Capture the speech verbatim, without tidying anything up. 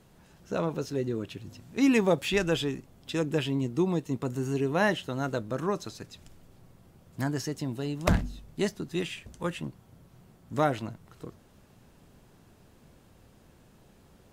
В самой последней очереди. Или вообще даже человек даже не думает, не подозревает, что надо бороться с этим. Надо с этим воевать. Есть тут вещь очень важная.